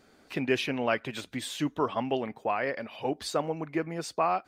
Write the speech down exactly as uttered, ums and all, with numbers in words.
condition, like to just be super humble and quiet and hope someone would give me a spot.